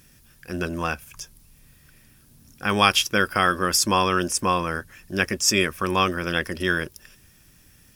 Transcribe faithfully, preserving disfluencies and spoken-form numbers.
and then left. I watched their car grow smaller and smaller, and I could see it for longer than I could hear it.